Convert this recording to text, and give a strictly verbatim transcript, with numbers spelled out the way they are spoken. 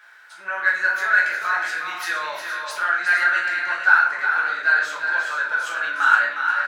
Un'organizzazione che fa un servizio straordinariamente importante, che è quello di dare soccorso alle persone in mare.